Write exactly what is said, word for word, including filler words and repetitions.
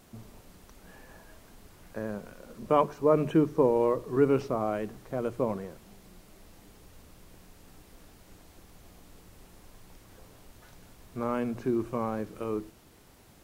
Uh, Box one two four, Riverside, California. nine two five oh